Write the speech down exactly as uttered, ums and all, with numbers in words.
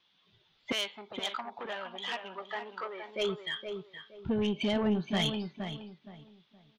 Se desempeña como curador del Jardín Botánico de Ezeiza, provincia de Buenos Aires.